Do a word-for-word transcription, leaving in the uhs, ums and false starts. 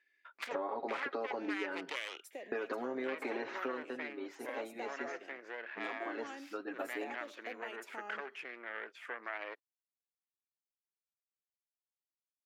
Trabajo como más que todo con Diyan, pero tengo un amigo que él es frontend y me dice que hay veces en los cuales los del backend